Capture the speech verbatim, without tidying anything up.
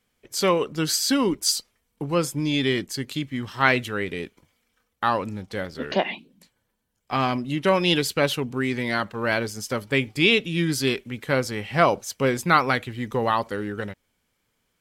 So the suits was needed to keep you hydrated out in the desert. Okay. Um, you don't need a special breathing apparatus and stuff. They did use it because it helps, but it's not like if you go out there, you're going to